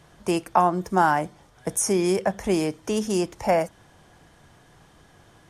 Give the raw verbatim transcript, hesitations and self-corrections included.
Dig ond mae, y tŷ y pryd di hyd peth.